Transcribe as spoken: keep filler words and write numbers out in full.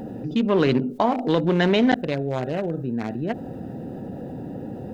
equivalent o l'abonament a preu hora ordinària.